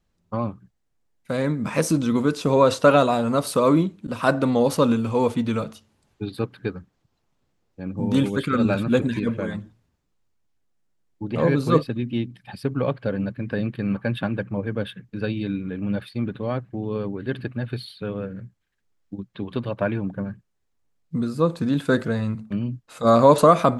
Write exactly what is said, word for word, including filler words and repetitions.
اه. فاهم؟ بحس جوجوفيتش هو اشتغل على نفسه قوي لحد ما وصل للي هو فيه دلوقتي. بالظبط كده. يعني هو دي هو الفكرة اشتغل اللي على نفسه خلتني كتير احبه فعلا. يعني. ودي اه حاجة بالظبط. كويسة، دي دي تتحسب له أكتر، إنك أنت يمكن ما كانش عندك موهبة ش- زي المنافسين بتوعك، و- وقدرت تنافس، آه، وت- وتضغط عليهم كمان. بالظبط دي الفكرة يعني. مم. فهو بصراحة